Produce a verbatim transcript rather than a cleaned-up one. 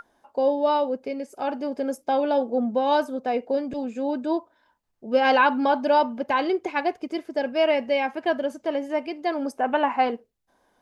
قوة وتنس أرضي وتنس طاولة وجمباز وتايكوندو وجودو وألعاب مضرب. اتعلمت حاجات كتير في تربية رياضية على فكرة، دراستها لذيذة جدا ومستقبلها حلو.